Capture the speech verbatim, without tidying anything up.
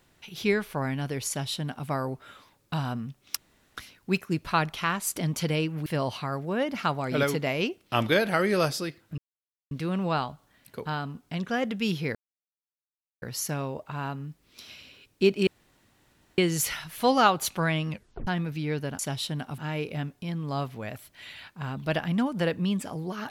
here for another session of our um, weekly podcast. And today, Phil Harwood, how are Hello. you today? I'm good. How are you, Leslie? I'm doing well. Cool. Um, and glad to be here. So um, it is full out spring, time of year that a session of I am in love with. Uh, but I know that it means a lot